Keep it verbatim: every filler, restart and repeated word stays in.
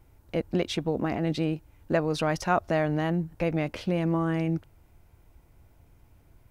It literally brought my energy levels right up there and then, gave me a clear mind.